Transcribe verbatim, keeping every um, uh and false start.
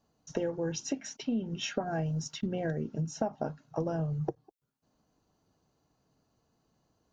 There were sixteen shrines to Mary in Suffolk alone.